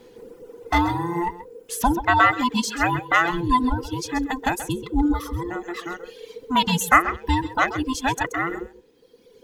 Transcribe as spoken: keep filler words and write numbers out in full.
เออส่งตารางให้ดิฉันได้และโลเคชั่นตั้งแต่สี่ทุ่มเมื่อคืนแล้วนะคะไม่ได้สายเกินกว่าที่ดิฉันจะอ่าน